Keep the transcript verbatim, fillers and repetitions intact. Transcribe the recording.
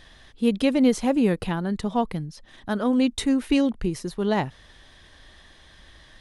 He had given his heavier cannon to Hawkins, and only two field pieces were left.